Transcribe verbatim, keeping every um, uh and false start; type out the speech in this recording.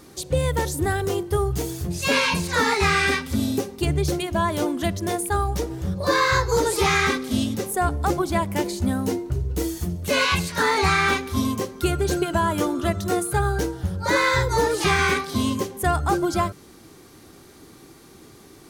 Śpiewasz z nami tu przedszkolaki, kiedy śpiewają grzeczne są łobuziaki, co o buziakach śnią. Przedszkolaki, kiedy śpiewają grzeczne są łobuziaki, co o buziakach